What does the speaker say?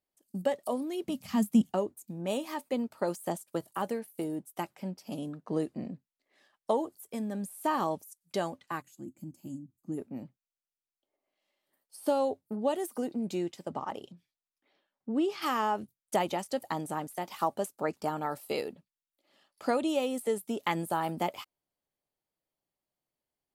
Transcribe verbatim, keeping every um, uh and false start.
but only because the oats may have been processed with other foods that contain gluten. Oats in themselves don't actually contain gluten. So what does gluten do to the body? We have digestive enzymes that help us break down our food. Protease is the enzyme that